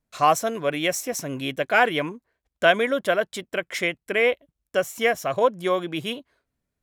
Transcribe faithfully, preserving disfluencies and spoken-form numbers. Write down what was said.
हासन्वर्यस्य सङ्गीतकार्यं तमिळुचलच्चित्रक्षेत्रे तस्य सहोद्योगिभिः